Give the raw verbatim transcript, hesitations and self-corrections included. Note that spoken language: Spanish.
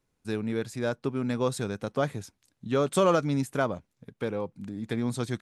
de universidad tuve un negocio de tatuajes. Yo solo lo administraba, eh, pero y tenía un socio